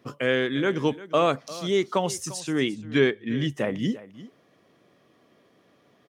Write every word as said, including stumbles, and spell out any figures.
euh, le groupe A qui est constitué de l'Italie,